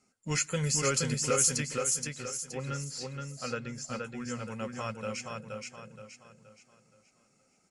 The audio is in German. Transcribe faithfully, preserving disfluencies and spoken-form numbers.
Ursprünglich sollte die Plastik des Brunnens allerdings Napoleon Bonaparte erschaffen.